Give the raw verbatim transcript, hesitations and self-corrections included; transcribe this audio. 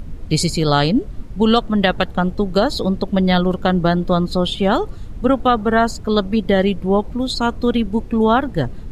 Di sisi lain, Bulog mendapatkan tugas untuk menyalurkan bantuan sosial berupa beras ke lebih dari dua puluh satu ribu keluarga